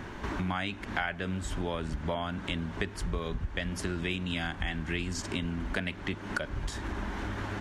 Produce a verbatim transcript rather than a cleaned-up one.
Mike Adams was born in Pittsburgh, Pennsylvania and raised in Connecticut.